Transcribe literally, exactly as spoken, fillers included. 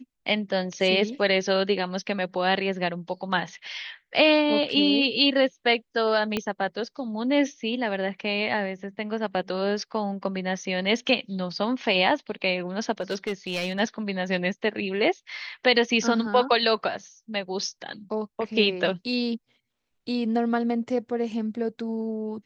Entonces, Sí, por eso digamos que me puedo arriesgar un poco más. Eh, ok. y, y respecto a mis zapatos comunes, sí, la verdad es que a veces tengo zapatos con combinaciones que no son feas, porque hay algunos zapatos que sí hay unas combinaciones terribles, pero sí son un Ajá, poco locas, me gustan, ok. poquito. Y, y normalmente, por ejemplo, tú